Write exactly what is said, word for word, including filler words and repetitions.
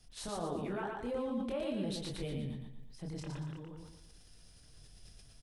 So, you're at the old game, Mister Finn, said his landlord.